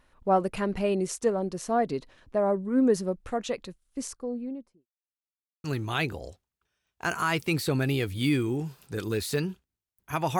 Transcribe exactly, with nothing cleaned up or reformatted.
While the campaign is still undecided, there are rumours of a project of fiscal unity. My goal, and I think so many of you that listen, have a hard